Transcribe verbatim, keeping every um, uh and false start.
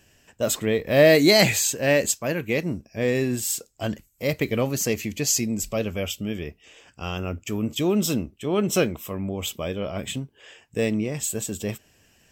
That's great. Uh, yes, uh, Spider-Geddon is an epic, and obviously if you've just seen the Spider-Verse movie and are Jones Jonesing, Jonesing for more Spider action, then yes, this is definitely